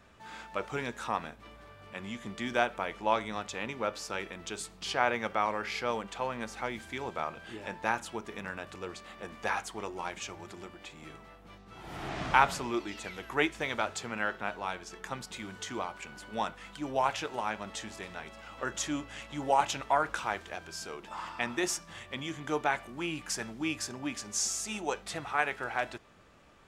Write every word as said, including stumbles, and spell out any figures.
by putting a comment. And you can do that by logging onto any website and just chatting about our show and telling us how you feel about it. Yeah. And that's what the internet delivers. And that's what a live show will deliver to you. Absolutely, Tim. The great thing about Tim and Eric Night Live is it comes to you in two options. One, you watch it live on Tuesday nights. Or two, you watch an archived episode. And this, and you can go back weeks and weeks and weeks and see what Tim Heidecker had to